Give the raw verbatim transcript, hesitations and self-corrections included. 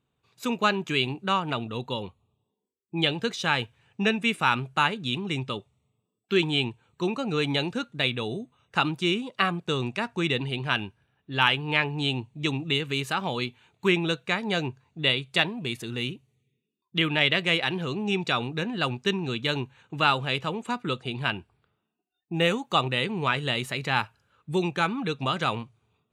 Xung quanh chuyện đo nồng độ cồn. Nhận thức sai nên vi phạm tái diễn liên tục. Tuy nhiên, cũng có người nhận thức đầy đủ, thậm chí am tường các quy định hiện hành, lại ngang nhiên dùng địa vị xã hội, quyền lực cá nhân để tránh bị xử lý. Điều này đã gây ảnh hưởng nghiêm trọng đến lòng tin người dân vào hệ thống pháp luật hiện hành. Nếu còn để ngoại lệ xảy ra, vùng cấm được mở rộng,